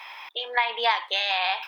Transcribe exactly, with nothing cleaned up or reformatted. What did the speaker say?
ทีมอะไรดีอะแก